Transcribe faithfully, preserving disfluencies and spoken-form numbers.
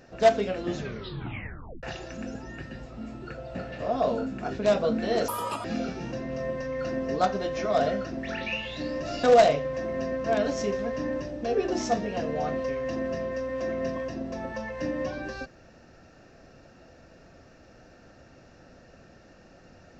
Definitely gonna lose me. Oh, I forgot about this. Luck of the draw, eh? No way. Alright, let's see if I, maybe there's something I want here.